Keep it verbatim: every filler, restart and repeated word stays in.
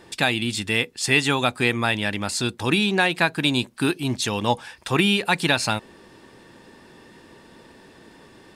司会理事で成城学園前にあります鳥居内科クリニック院長の鳥居明さん。